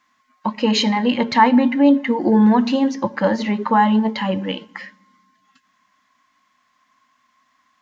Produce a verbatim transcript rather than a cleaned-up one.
Occasionally, a tie between two or more teams occurs, requiring a tie break.